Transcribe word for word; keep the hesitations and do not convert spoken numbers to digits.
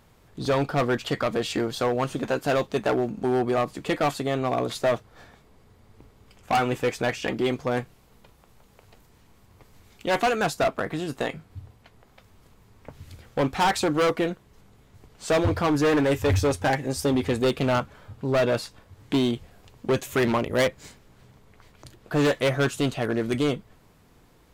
zone coverage kickoff issue. So once we get that set update, that we'll, we will be able to do kickoffs again and all that other stuff. Finally fix next-gen gameplay. Yeah, I find it messed up, right? Because here's the thing. When packs are broken, someone comes in and they fix those packs instantly because they cannot let us be with free money, right? Because it, it hurts the integrity of the game.